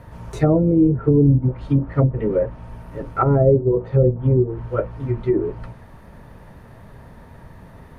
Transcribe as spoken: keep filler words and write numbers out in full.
Tell me whom you keep company with, and I will tell you what you do.